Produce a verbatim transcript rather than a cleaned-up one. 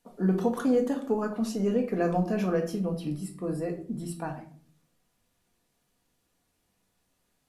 le propriétaire pourra considérer que l'avantage relatif dont il disposait disparaît.